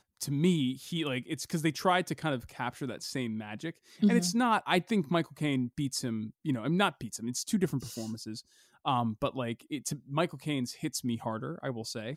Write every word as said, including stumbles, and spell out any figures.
to me, he like it's because they tried to kind of capture that same magic, mm-hmm. and it's not. I think Michael Caine beats him. You know, I'm not beats him. It's two different performances. Um, but like it, to, Michael Caine's hits me harder. I will say.